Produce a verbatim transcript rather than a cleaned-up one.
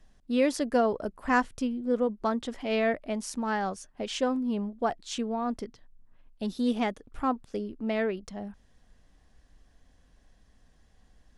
Years ago, a crafty little bunch of hair and smiles had shown him what she wanted, and he had promptly married her.